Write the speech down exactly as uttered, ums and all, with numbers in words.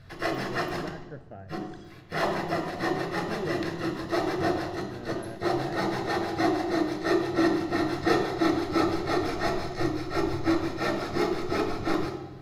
sacrifice.